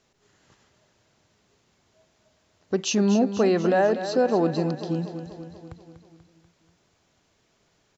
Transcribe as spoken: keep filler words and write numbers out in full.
почему появляются родинки